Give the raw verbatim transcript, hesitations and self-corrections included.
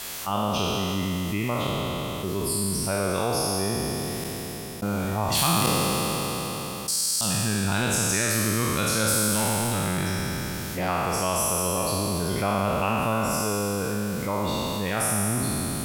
Ah, wie, wie man so teilweise aussehen. Äh, ja, ich fand in der Highlights sehr so gewirkt, als wäre es so noch runter gewesen. Ja, das war's, das war's absolut nicht. Also klar, man hat anfangs, äh, glaube ich, in der ersten Minute